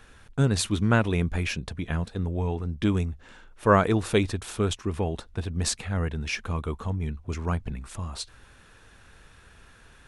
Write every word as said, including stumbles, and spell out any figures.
Ernest was madly impatient to be out in the world and doing, for our ill-fated first revolt that had miscarried in the Chicago Commune was ripening fast.